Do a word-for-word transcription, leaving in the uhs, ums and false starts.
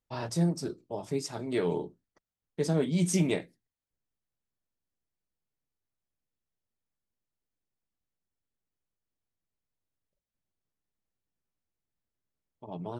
啊，这样子哇，非常有非常有意境耶。哇妈